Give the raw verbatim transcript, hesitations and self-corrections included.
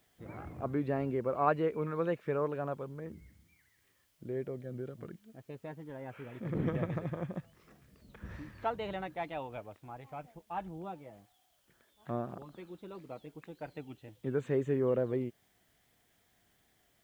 अभी जाएंगे पर आज उन्होंने बोला एक फेर और लगाना पर मैं लेट हो गया, अंधेरा पड़ गया। ऐसे ऐसे चढ़ाई ऐसी गाड़ी कल देख लेना क्या क्या होगा बस हमारे साथ आज हुआ क्या है। हाँ बोलते कुछ है लोग, बताते कुछ है, करते कुछ है। ये तो सही सही हो रहा है भाई।